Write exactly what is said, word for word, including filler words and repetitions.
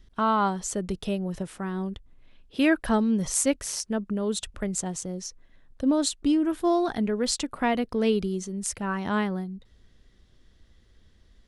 "Ah," said the king with a frown, "here come the six snub-nosed princesses, the most beautiful and aristocratic ladies in Sky Island."